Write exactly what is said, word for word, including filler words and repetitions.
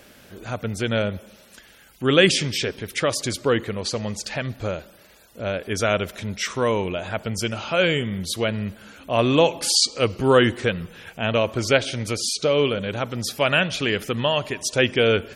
It happens in a relationship if trust is broken or someone's temper uh, is out of control. It happens in homes when our locks are broken and our possessions are stolen. It happens financially if the markets take a